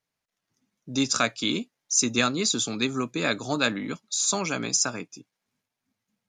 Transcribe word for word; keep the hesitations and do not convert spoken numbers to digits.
Détraqués, ces derniers se sont développés à grande allure, sans jamais s'arrêter.